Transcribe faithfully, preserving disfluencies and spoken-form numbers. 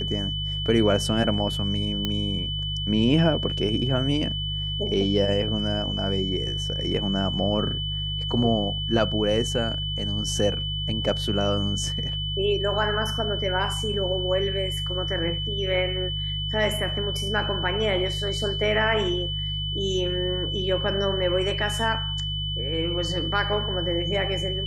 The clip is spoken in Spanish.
que tiene. Pero igual son hermosos. Mi, mi, mi hija, porque es hija mía, ella es una, una belleza, ella es un amor, es como la pureza en un ser, encapsulado en un ser. Y luego además cuando te vas y luego vuelves, cómo te reciben, ¿sabes? Te hace muchísima compañía. Yo soy soltera y, y, y yo cuando me voy de casa, eh, pues Paco, como te decía, que es el